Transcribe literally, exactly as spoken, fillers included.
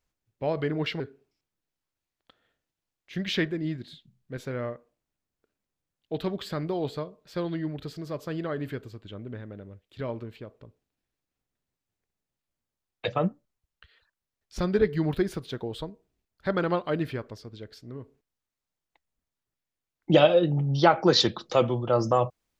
Valla benim hoşuma... Çünkü şeyden iyidir. Mesela o tavuk sende olsa sen onun yumurtasını satsan yine aynı fiyata satacaksın değil mi? Hemen hemen. Kiraladığın fiyattan. Efendim? Sen direkt yumurtayı satacak olsan hemen hemen aynı fiyattan satacaksın değil mi? Ya yaklaşık tabii bu biraz daha